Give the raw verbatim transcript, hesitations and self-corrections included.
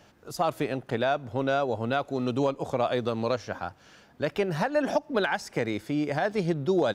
صار في انقلاب هنا وهناك، وأن دول أخرى أيضا مرشحة، لكن هل الحكم العسكري في هذه الدول